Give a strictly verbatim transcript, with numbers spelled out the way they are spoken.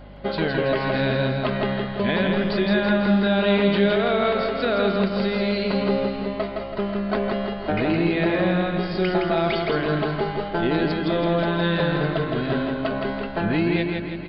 And pretend that he just doesn't see. The answer, my friend, is blowing in the wind. The